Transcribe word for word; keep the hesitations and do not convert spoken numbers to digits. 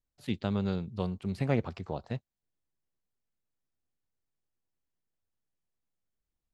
수 있다면은 넌 좀 생각이 바뀔 것 같아?